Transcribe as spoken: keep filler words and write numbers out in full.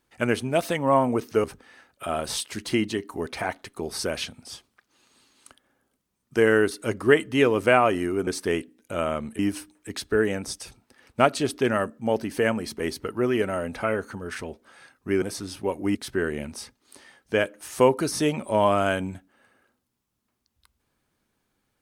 And there's nothing wrong with the uh, strategic or tactical sessions. There's a great deal of value in the state um, we've experienced, not just in our multifamily space, but really in our entire commercial real. This is what we experience, that focusing on